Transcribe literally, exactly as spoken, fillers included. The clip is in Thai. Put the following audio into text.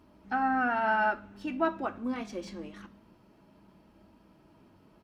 เอ่อคิดว่าปวดเมื่อยเฉยๆค่ะ